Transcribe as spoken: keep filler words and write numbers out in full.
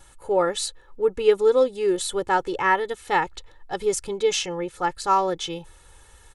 horse would be of little use without the added effect of his condition reflexology.